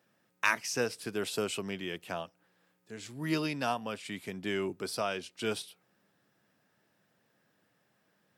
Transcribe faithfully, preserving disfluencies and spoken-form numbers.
access to their social media account, there's really not much you can do besides just